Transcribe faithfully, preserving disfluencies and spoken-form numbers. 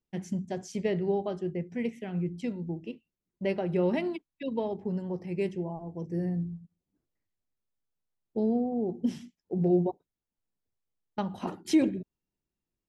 그냥 진짜 집에 누워가지고 넷플릭스랑 유튜브 보기? 내가 여행 유튜버 보는 거 되게 좋아하거든. 오, 뭐, 봐? 난 곽튜브.